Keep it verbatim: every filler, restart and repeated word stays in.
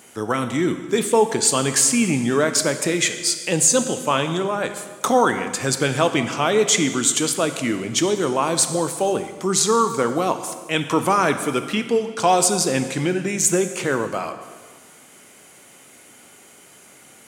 around you. They focus on exceeding your expectations and simplifying your life. Corient has been helping high achievers just like you enjoy their lives more fully, preserve their wealth, and provide for the people, causes, and communities they care about.